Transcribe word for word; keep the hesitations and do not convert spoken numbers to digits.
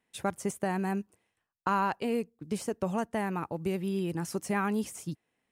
švart systémem. A i když se tohle téma objeví na sociálních sítích,